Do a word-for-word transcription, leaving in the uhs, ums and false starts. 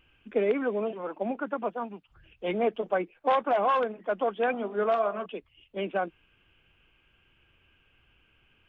Increíble con eso, pero ¿cómo que está pasando en estos países? Otra joven de catorce años violada anoche en San